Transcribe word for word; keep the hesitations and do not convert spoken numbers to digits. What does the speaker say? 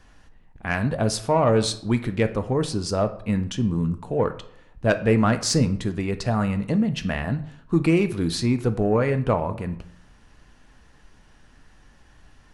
and as far as we could get the horses up into Moon Court, that they might sing to the Italian image man who gave Lucy the boy and dog and